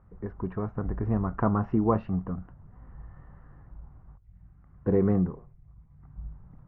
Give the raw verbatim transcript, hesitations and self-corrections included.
escucho bastante, que se llama Kamasi Washington. Tremendo.